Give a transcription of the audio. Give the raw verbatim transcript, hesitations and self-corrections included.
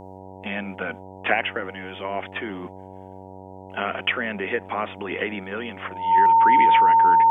and the tax revenue is off to uh, a trend to hit possibly eighty million dollars for the year, the previous record.